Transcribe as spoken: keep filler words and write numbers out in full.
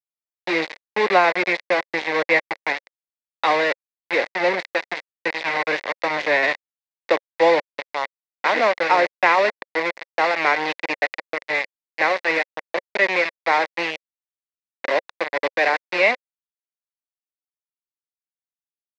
vieš, kúdla, vyriešila si život, ako fajn. Ale ja som veľmi šťastná, že hovoríš o tom, že to bolo to. Áno, ale stále to stále mám niekedy takéto, že naozaj ja som potrebujem kvázi rok od operácie